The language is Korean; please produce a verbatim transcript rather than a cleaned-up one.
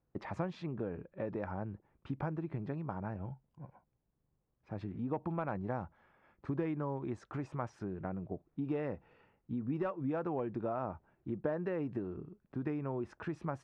자선 싱글에 대한 비판들이 굉장히 많아요. 어. 사실 이것뿐만 아니라 Do They Know It's Christmas라는 곡, 이게 이 We Are The World가 이 밴드 에이드 Do They Know It's Christmas